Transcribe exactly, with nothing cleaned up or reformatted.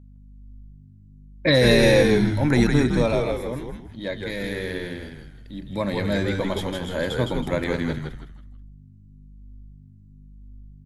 Eh, hombre, yo te doy toda la razón, ya que, y, bueno, yo me dedico más o menos a eso, a comprar y vender.